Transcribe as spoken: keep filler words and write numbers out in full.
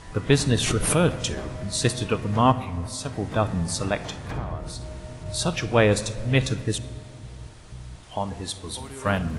The business referred to consisted of the marking of several dozen selected cards, in such a way as to permit of his upon his bosom friend.